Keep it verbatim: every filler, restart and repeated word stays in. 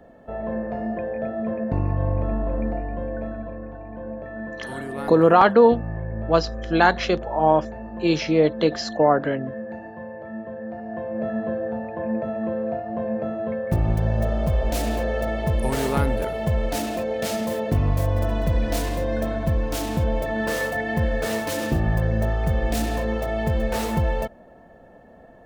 Colorado was flagship of Asiatic Squadron. Orlander.